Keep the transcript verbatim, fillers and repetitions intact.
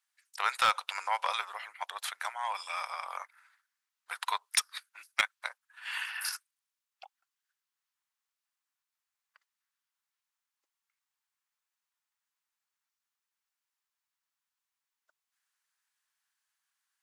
طب انت كنت من النوع بقى اللي بيروح المحاضرات في الجامعة ولا بتكت؟